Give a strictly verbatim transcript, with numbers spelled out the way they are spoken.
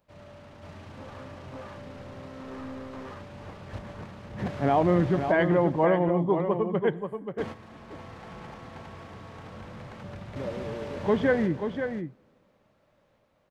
انا عمري ما شفت عجله مكهرباء ممكن. كشري كشري